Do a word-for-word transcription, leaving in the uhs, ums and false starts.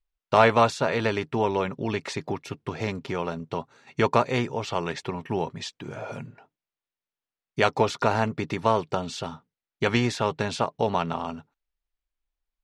Taivaassa eleli tuolloin uliksi kutsuttu henkiolento, joka ei osallistunut luomistyöhön. Ja koska hän piti valtansa ja viisautensa omanaan,